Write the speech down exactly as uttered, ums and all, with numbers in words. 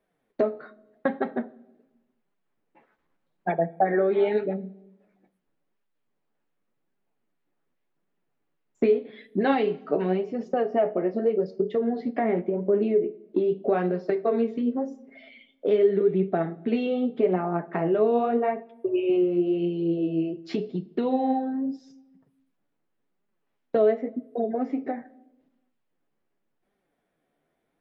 Toca para estarlo viendo. Sí, no, y como dice usted, o sea, por eso le digo, escucho música en el tiempo libre y cuando estoy con mis hijos, el Luripamplín, que la Bacalola, que Chiquitunes, todo ese tipo de música.